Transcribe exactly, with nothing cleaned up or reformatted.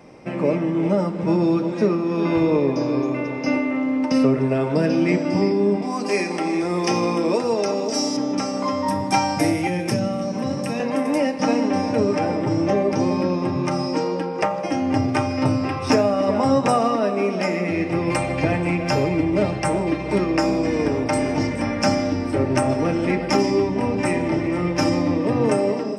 కొన్న పూతు స్వర్ణమల్లి పూదెన్నో ప్రియగామ కన్య కంటురన్నుగో శ్యామవాణి లేదు కని కొన్న పూతు స్వర్ణమల్లి పూదెన్నో